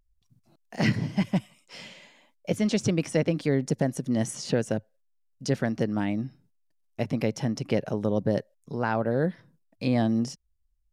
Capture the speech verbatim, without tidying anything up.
It's interesting because I think your defensiveness shows up different than mine. I think I tend to get a little bit louder and